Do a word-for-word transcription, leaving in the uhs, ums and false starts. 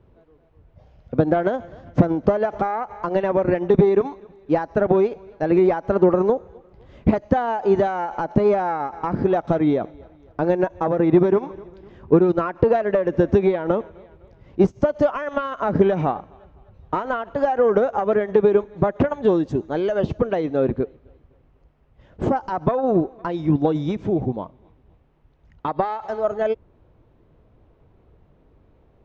അപ്പം എന്താണ്? ഫന്തലഖ, അങ്ങനെ അവർ രണ്ടുപേരും യാത്ര പോയി, അല്ലെങ്കിൽ യാത്ര തുടർന്നു. ഹത്താ ഇദാ അതയാ അഹ്ല ഖറിയ, അങ്ങനെ അവർ ഇരുവരും ഒരു നാട്ടുകാരുടെ അടുത്ത് എത്തുകയാണ്. ഇസ്തത്അമ അഹ്ലഹ, ആ നാട്ടുകാരോട് അവർ രണ്ടുപേരും ഭക്ഷണം ചോദിച്ചു. നല്ല വിശപ്പുണ്ടായിരുന്നു അവർക്ക്. ഫഅബൗ അയ്യുളയ്യിഫുഹുമ, അബ എന്ന് പറഞ്ഞാൽ